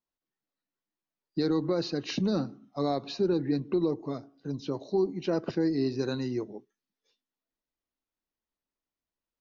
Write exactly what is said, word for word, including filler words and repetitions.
Иара убас аҽны, ауааԥсыра жәҩантәылақәа рынцәахәы иҿаԥхьа еизараны иҟоуп.